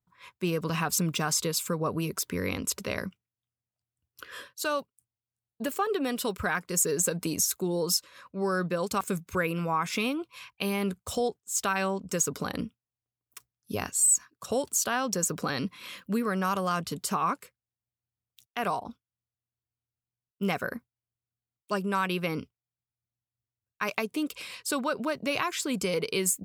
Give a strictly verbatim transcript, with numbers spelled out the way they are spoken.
be able to have some justice for what we experienced there. So the fundamental practices of these schools were built off of brainwashing and cult-style discipline. Yes, cult-style discipline. We were not allowed to talk at all. Never. Like, not even... I, I think... So what, what they actually did is